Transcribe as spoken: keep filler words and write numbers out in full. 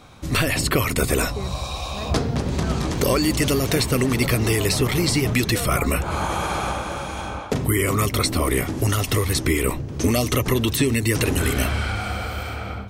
Beh, scordatela. Togliti dalla testa lumi di candele, sorrisi e Beauty Pharma. Qui è un'altra storia, un altro respiro, un'altra produzione di adrenalina.